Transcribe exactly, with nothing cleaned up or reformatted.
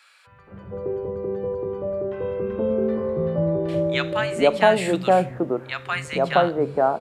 Yapay zeka, Yapay zeka şudur. şudur. Yapay zeka, Yapay zeka